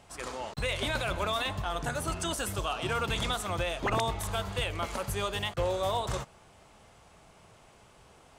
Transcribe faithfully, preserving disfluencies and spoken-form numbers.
ですけども、で今からこれをね、あの高さ調節とかいろいろできますので、これを使って、まあ、活用でね動画を撮って